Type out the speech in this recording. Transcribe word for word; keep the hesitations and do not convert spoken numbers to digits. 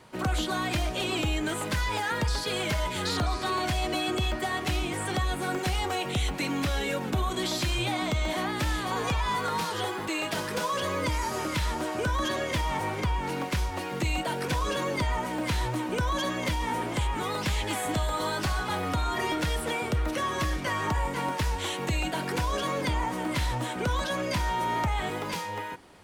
Прошлое и настоящее шелковыми нитями связаны мы. Ты мое будущее. Мне нужен, ты так нужен мне, нужен мне. Ты так нужен мне, нужен мне. И снова на повторе мысли в голове. Ты так нужен мне, нужен мне.